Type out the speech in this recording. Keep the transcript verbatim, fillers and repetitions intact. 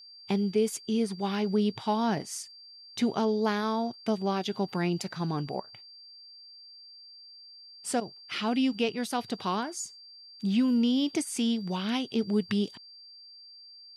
And this is why we pause, to allow the logical brain to come on board. So how do you get yourself to pause? You need to see why it would be